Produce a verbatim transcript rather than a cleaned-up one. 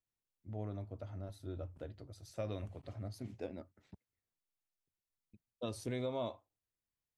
ボールのこと話すだったりとかさ、サードのこと話すみたいな。あ、それがまあ、